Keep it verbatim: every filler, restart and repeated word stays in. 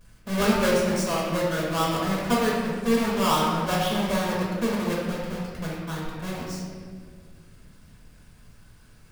One person saw a murder while uncovered for fatal law, rushing down the criminal